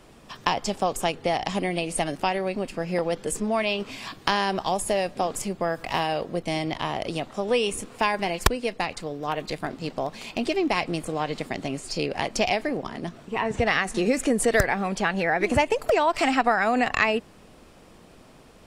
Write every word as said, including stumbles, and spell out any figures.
Uh, to folks like the one hundred eighty-seventh Fighter Wing, which we're here with this morning. Um, also, folks who work uh, within, uh, you know, police, fire medics. We give back to a lot of different people, and giving back means a lot of different things to uh, to everyone. Yeah, I was going to ask you, who's considered a hometown hero? Because I think we all kind of have our own idea.